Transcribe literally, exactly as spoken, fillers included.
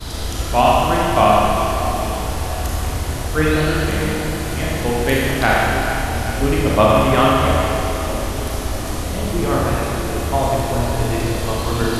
Bar thirty-five, raise understand, and full face capacity, including above and beyond. And we are back to the politics Wednesday edition of Reverse